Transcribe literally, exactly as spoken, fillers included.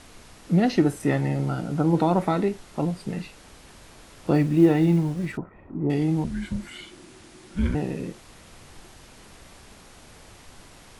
ماشي، بس يعني ما ده المتعارف عليه، خلاص ماشي. طيب ليه عين وما بيشوفش، ليه عين وما بيشوفش. آه،